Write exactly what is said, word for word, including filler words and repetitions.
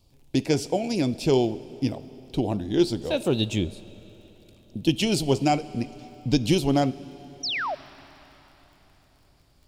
Because only until, you know, two hundred years ago. Except for the Jews. The Jews was not, the Jews were not,